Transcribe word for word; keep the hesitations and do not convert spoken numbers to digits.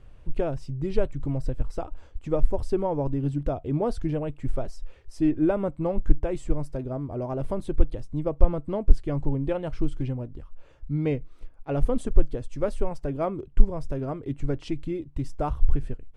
En tout cas, si déjà tu commences à faire ça, tu vas forcément avoir des résultats. Et moi, ce que j'aimerais que tu fasses, c'est là maintenant que tu ailles sur Instagram. Alors à la fin de ce podcast, n'y va pas maintenant parce qu'il y a encore une dernière chose que j'aimerais te dire. Mais à la fin de ce podcast, tu vas sur Instagram, tu ouvres Instagram et tu vas checker tes stars préférées.